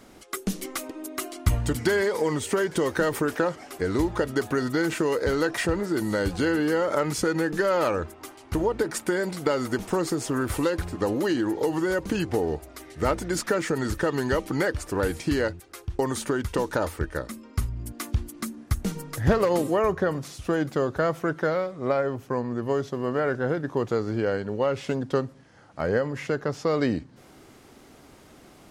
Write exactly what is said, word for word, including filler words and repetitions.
Today on Straight Talk Africa, a look at the presidential elections in Nigeria and Senegal. To what extent does the process reflect the will of their people? That discussion is coming up next right here on Straight Talk Africa. Hello, welcome to Straight Talk Africa, live from the Voice of America headquarters here in Washington. I am Sheikh Sali.